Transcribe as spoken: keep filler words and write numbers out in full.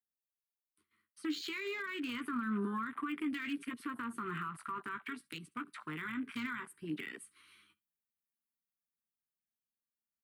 So share your ideas and learn more quick and dirty tips with us on the House Call Doctors Facebook, Twitter, and Pinterest pages.